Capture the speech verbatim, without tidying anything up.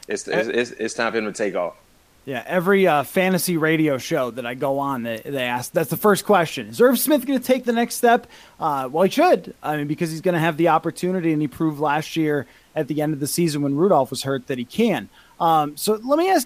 It's it's, it's it's time for him to take off. Yeah, every uh, fantasy radio show that I go on, they, they ask, that's the first question. Is Irv Smith going to take the next step? Uh, well, he should. I mean, because he's going to have the opportunity, and he proved last year at the end of the season when Rudolph was hurt that he can. Um, so let me ask